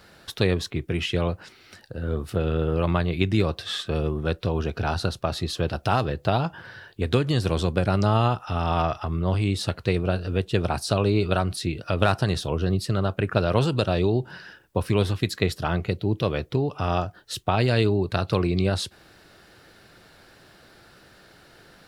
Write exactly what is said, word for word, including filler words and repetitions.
Dostojevský prišiel v románe Idiot s vetou, že krása spasí svet. A tá veta je dodnes rozoberaná a, a mnohí sa k tej vete vracali v rámci vrátane Solženicina napríklad a rozoberajú po filozofickej stránke túto vetu a spájajú táto línia